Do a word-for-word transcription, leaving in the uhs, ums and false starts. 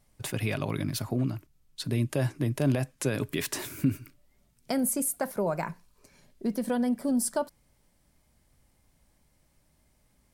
för hela organisationen. Så det är inte, det är inte en lätt uppgift. En sista fråga. Utifrån den kunskap